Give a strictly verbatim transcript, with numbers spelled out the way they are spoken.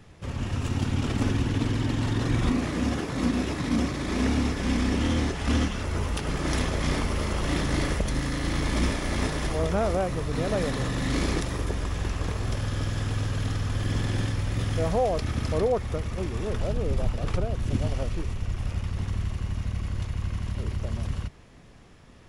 Och den här vägen vill jag lägga på. Jag har ett par år sedan. Oj, oj, oj, här är det gamla träd som var här sist.